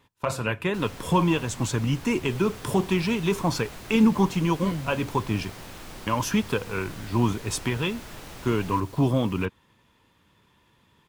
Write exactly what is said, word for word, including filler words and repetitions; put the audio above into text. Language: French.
face à laquelle notre première responsabilité est de protéger les Français. Et nous continuerons mmh. à les protéger. Mais ensuite, euh, j'ose espérer que dans le courant de la